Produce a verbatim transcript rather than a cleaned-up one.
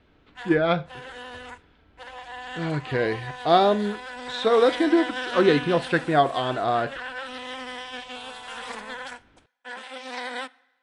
Yeah. Okay. Um, so that's going to do it. For, oh, yeah, you can also check me out on uh,